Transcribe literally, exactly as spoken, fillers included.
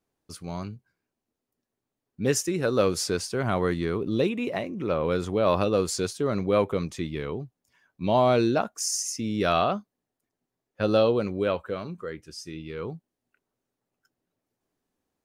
one. Misty, hello, sister. How are you? Lady Anglo as well. Hello, sister, and welcome to you. Marluxia, hello and welcome. Great to see you.